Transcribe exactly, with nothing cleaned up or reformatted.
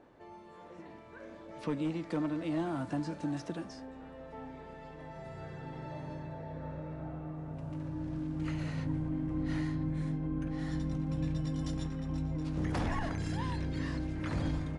For at give dit gør mig den ære at danse den næste dans.